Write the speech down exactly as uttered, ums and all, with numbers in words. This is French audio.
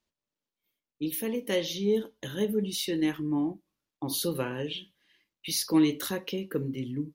Il fallait agir révolutionnairement, en sauvages, puisqu'on les traquait comme des loups.